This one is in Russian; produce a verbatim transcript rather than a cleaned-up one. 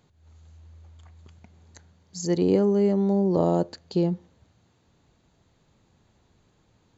зрелые мулатки